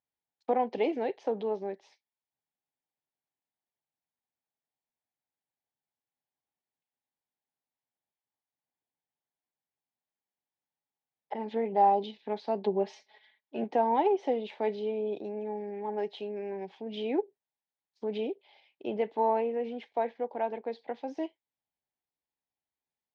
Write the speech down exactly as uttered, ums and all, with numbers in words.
Foram três noites ou duas noites? É verdade, foram só duas. Então é isso, a gente foi de em uma noite em um fundiu fudi, e depois a gente pode procurar outra coisa pra fazer.